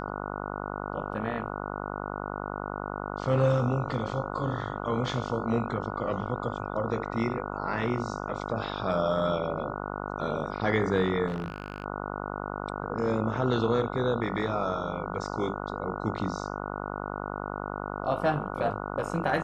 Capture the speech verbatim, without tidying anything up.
طب تمام. فانا ممكن افكر، او مش هفكر، ممكن افكر او بفكر في الحوار ده كتير. عايز افتح آه، آه، حاجه زي آه، محل صغير كده بيبيع بسكوت او كوكيز. اه فاهمك فاهم، بس انت عايز